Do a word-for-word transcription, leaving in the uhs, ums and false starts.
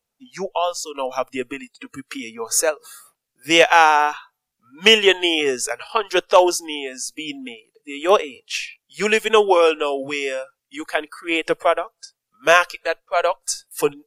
you also now have the ability to prepare yourself. There are millionaires and hundred thousandaires being made. They're your age. You live in a world now where you can create a product, market that product for